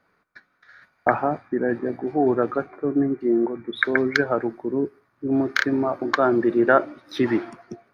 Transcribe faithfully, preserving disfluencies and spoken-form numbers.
Aha birajya guhura gato n'ingingo dusoje haruguru y'umutima ugambirira ikibi